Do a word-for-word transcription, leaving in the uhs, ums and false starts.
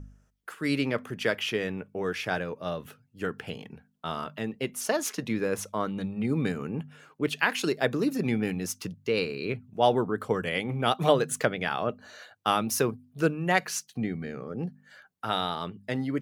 creating a projection or shadow of your pain. Uh, and it says to do this on the new moon, which actually, I believe the new moon is today while we're recording, not while it's coming out. Um, so the next new moon, um, and you would